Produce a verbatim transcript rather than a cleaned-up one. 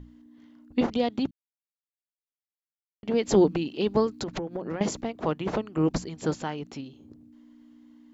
With their deep graduates would be able to promote respect for different groups in society.